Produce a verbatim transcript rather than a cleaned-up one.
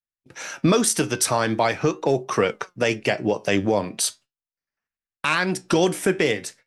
Most of the time, by hook or crook, they get what they want. And God forbid